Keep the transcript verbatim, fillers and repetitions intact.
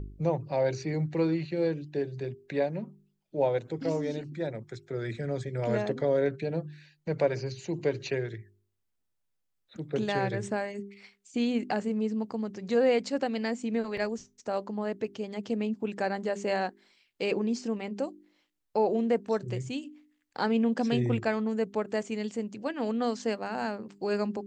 No, haber sido un prodigio del, del, del piano o haber tocado bien el piano, pues prodigio no, sino haber Claro, tocado bien el piano, me parece súper chévere, súper claro, chévere. sabes. Sí, así mismo como tú. Yo de hecho también así me hubiera gustado como de pequeña que me inculcaran ya sea eh, un instrumento o un deporte, Sí, ¿sí? A mí nunca me sí, inculcaron un deporte así en el sentido, bueno, uno se va, juega un poco